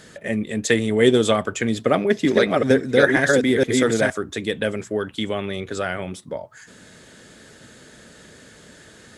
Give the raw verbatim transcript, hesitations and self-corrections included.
and, and taking away those opportunities. But I'm with you. Like there, there has to be a concerted effort to get Devin Ford, Kevon Lee, and Keziah Holmes the ball.